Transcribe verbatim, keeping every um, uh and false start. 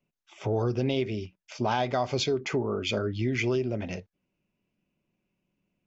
For the Navy, flag officer tours are usually limited.